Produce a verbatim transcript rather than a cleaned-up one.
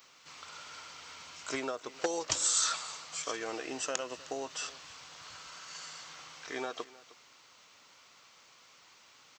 Clean out the ports, show you on the inside of the port. Clean out the